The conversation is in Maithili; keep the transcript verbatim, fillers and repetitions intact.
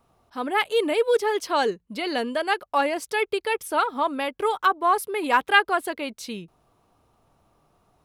हमरा ई नहि बूझल छल जे लंदनक ऑयस्टर टिकटसँ हम मेट्रो आ बसमे यात्रा कऽ सकैत छी।